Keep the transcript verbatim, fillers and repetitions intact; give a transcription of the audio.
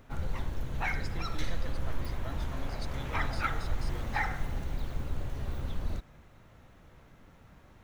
Aquesta implica que els participants només escriuen les seves accions.